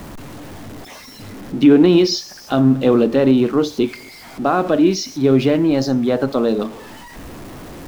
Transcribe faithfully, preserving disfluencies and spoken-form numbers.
Dionís, amb Euleteri i Rústic, va a París i Eugeni és enviat a Toledo.